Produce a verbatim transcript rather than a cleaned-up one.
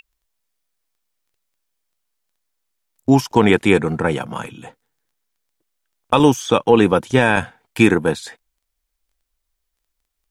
Uskon ja tiedon rajamaille. Alussa olivat jää, kirves